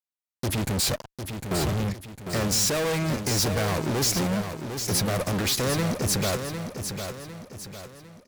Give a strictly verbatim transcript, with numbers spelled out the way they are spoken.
if you can sell. And selling is about listening, it's about understanding, it's about, it's about, it's about